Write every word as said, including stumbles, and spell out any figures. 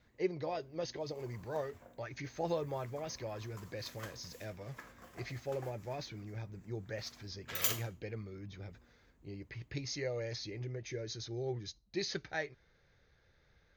Even guys, most guys don't want to be broke. Like, if you follow my advice, guys, you have the best finances ever. If you follow my advice, women, you have the, your best physique. You know? You have better moods. You have, you know, your P C O S, your endometriosis will all just dissipate.